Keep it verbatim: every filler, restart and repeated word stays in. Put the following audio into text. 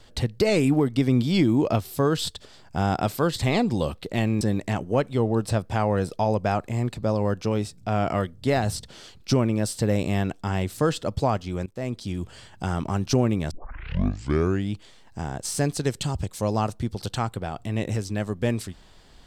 Today, we're giving you a first uh, a first-hand look and, and at what Your Words Have Power is all about. Ann Cabello, our, Joyce, uh, our guest, joining us today. And I first applaud you and thank you um, on joining us. A very uh, sensitive topic for a lot of people to talk about, and it has never been for you.